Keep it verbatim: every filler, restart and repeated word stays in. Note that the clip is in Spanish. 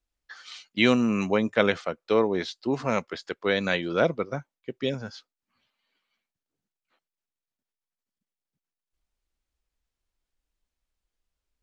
Y un buen calefactor o estufa, pues te pueden ayudar, ¿verdad? ¿Qué piensas?